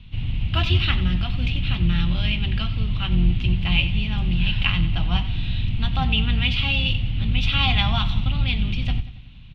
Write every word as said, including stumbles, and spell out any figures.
ก็ที่ผ่านมาก็คือที่ผ่านมาเว้ยมันก็คือความจริงใจที่เรามีให้กันแต่ว่าณตอนนี้มันไม่ใช่มันไม่ใช่แล้วอ่ะเขาก็ต้องเรียนรู้ที่จะ